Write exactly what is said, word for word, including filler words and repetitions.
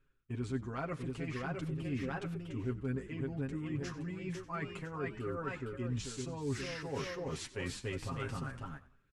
It is a gratification, is a gratification to, me gratification to have been able been to retrieve my character in so short a space of time.